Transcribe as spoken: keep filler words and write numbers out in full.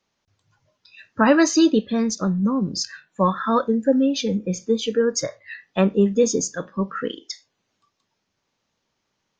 Privacy depends on norms for how information is distributed and if this is appropriate.